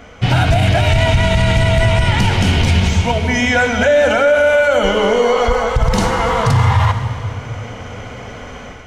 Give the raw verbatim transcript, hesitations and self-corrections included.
Wrote me a letter.